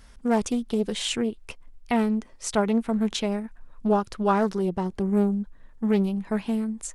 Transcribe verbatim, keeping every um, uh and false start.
Letty gave a shriek and, starting from her chair, walked wildly about the room, wringing her hands.